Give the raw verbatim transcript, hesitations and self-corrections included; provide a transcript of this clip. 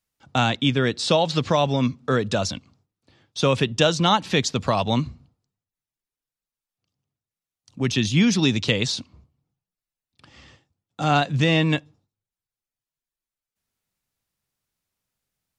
Uh, either it solves the problem or it doesn't. So if it does not fix the problem, which is usually the case, uh, then